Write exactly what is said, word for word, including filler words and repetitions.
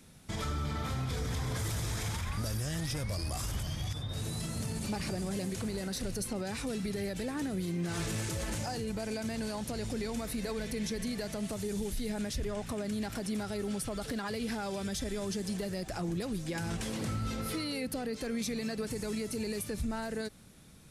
منال جاب الله. مرحبا واهلا بكم الى نشرة الصباح، والبداية بالعناوين. البرلمان ينطلق اليوم في دورة جديدة تنتظره فيها مشاريع قوانين قديمة غير مصادق عليها ومشاريع جديدة ذات أولوية. في إطار الترويج للندوة الدولية للاستثمار